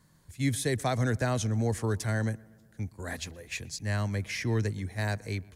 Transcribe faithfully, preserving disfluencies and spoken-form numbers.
If you've saved five hundred thousand dollars or more for retirement, congratulations. Now make sure that you have a